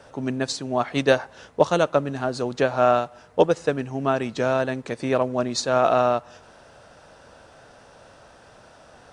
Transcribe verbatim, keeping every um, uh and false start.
من نفس واحدة وخلق منها زوجها وبث منهما رجالا كثيرا ونساء